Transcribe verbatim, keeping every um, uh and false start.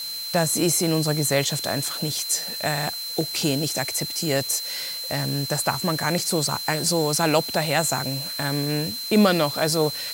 Das ist in unserer Gesellschaft einfach nicht äh, okay, nicht akzeptiert. Ähm, das darf man gar nicht so, so salopp daher sagen. Ähm, immer noch. Also